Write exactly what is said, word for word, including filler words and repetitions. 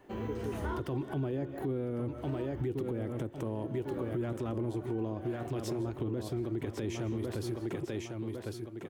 Tehát amelyek, amelyek birtokolják, tehát a birtokolják, hogy általában azokról a nagy szinemákról beszélünk, amiket te is említesz, amiket te is említesz.